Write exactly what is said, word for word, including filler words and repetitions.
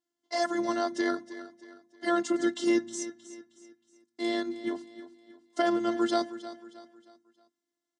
everyone out there, parents with their kids, and you know, family members out there.